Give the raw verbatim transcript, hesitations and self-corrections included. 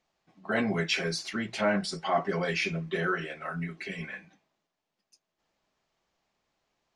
Greenwich has three times the population of Darien or New Canaan.